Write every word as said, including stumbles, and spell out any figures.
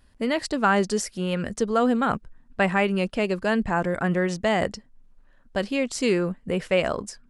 They next devised a scheme to blow him up by hiding a keg of gunpowder under his bed. But here, too, they failed.